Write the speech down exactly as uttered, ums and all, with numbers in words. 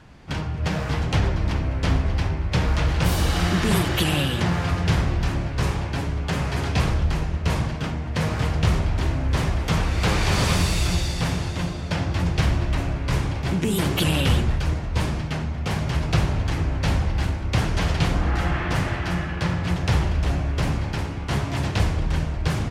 Be gay. Be game.